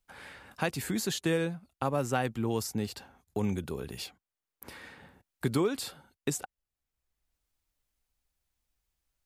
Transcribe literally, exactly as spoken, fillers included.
Halt die Füße still, aber sei bloß nicht ungeduldig. Geduld ist